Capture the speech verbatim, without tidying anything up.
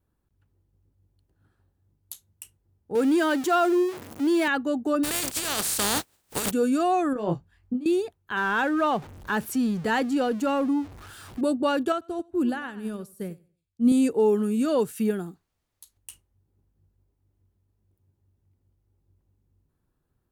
Òní Ọjọ́rú ní agogo méjì ọ̀sán òjò yóò rọ̀ ní àárọ̀ àti ìdájí Ọjọ́rú. Gbogbo ọjọ́ tó kù láàrin ọ̀sẹ̀ ni oòrùn yóò fi ràn.